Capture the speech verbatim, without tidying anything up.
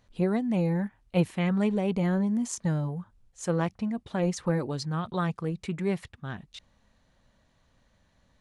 Here and there, a family lay down in the snow, selecting a place where it was not likely to drift much.